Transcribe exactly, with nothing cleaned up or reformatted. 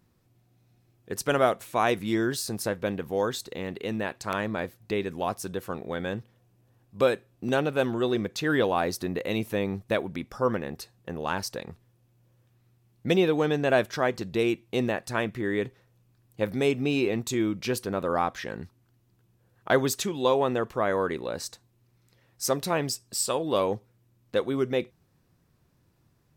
It's been about five years since I've been divorced, and in that time, I've dated lots of different women, but none of them really materialized into anything that would be permanent and lasting. Many of the women that I've tried to date in that time period have made me into just another option. I was too low on their priority list. Sometimes so low that we would make